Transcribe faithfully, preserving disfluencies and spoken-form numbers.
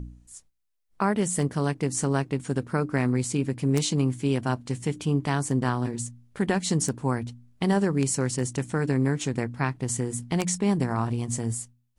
Artists and collectives selected for the program receive a commissioning fee of up to fifteen thousand dollars, production support, and other resources to further nurture their practices and expand their audiences.